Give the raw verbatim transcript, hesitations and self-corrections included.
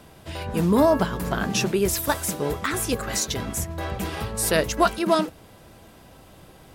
Your mobile plan should be as flexible as your questions. Search what you want,